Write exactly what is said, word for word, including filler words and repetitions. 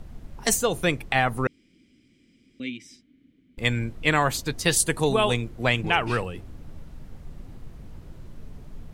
I still think average in in our statistical well, ling- language. Not really.